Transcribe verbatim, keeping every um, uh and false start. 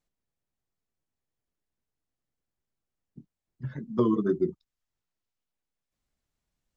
Doğru dedin.